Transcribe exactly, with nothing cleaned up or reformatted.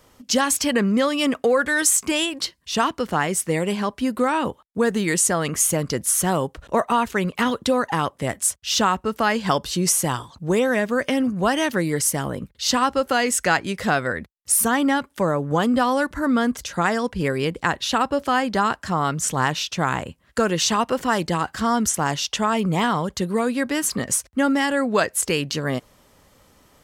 Just hit a million orders stage? Shopify's there to help you grow. Whether you're selling scented soap or offering outdoor outfits, Shopify helps you sell. Wherever and whatever you're selling, Shopify's got you covered. Sign up for a one dollar per month trial period at shopify.com slash try. Go to shopify.com slash try now to grow your business, no matter what stage you're in.